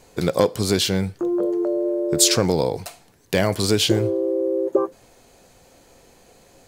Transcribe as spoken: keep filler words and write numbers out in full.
In the up position, it's tremolo. Down position,